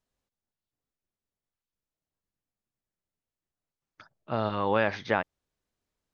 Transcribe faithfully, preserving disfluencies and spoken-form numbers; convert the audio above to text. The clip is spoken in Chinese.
呃，我也是这样。